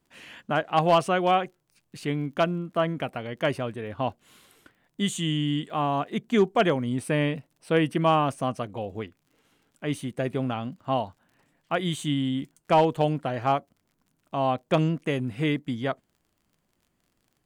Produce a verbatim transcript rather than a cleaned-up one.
来，阿华师，我先简单甲大家介绍一下哈。伊是啊一九八六年生，所以即马三十五岁。啊，伊是台中人哈。啊，伊是交通大学啊光电系毕业。